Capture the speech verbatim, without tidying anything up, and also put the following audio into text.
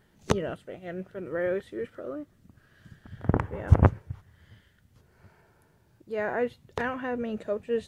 You know, it's my hand from the regular series, probably. Yeah. Yeah, I, just, I don't have many coaches